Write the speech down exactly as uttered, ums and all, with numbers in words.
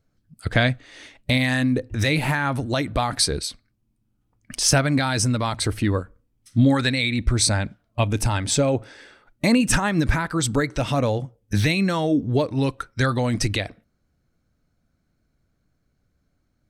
Okay. And they have light boxes, seven guys in the box or fewer, more than eighty percent of the time. So anytime the Packers break the huddle, they know what look they're going to get.